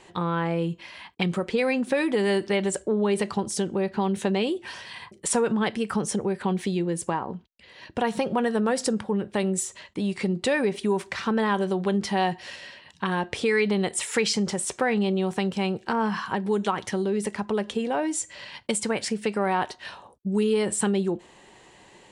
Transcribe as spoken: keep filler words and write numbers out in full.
I am preparing food. That is always a constant work on for me. So it might be a constant work on for you as well. But I think one of the most important things that you can do if you've come out of the winter uh, period and it's fresh into spring and you're thinking, oh, I would like to lose a couple of kilos, is to actually figure out where some of your